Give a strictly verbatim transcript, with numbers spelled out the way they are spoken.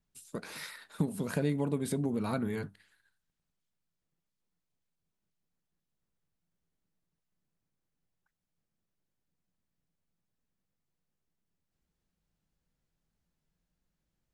ف- وفي الخليج برضه بيسبوا بالعنو يعني.